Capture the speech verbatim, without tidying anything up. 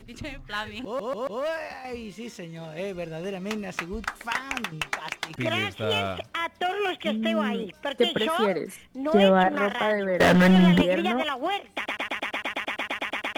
Dice Flami. Oh, oh, oh, ay, sí, senyor. Eh, verdaderament ha sigut fantàstic. Gràcies a tots los que esteu ahí. Perquè això no és una ropa de verano en invierno. De la huerta.